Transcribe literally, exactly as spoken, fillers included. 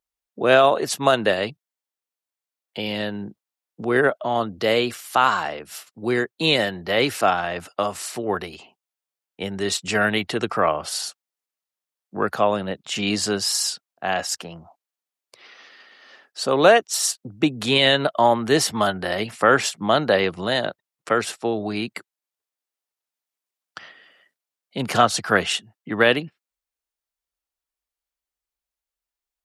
Well, it's Monday, and we're on day five. We're in day five of forty in this journey to the cross. We're calling it Jesus Asking. So let's begin on this Monday, first Monday of Lent, first full week, in consecration. You ready?